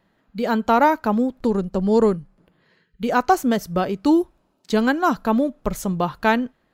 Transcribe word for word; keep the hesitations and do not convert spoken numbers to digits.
di antara kamu turun-temurun. Di atas mezbah itu, janganlah kamu persembahkan